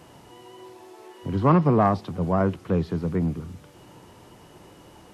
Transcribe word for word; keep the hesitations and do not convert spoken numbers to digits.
It is one of the last of the wild places of England.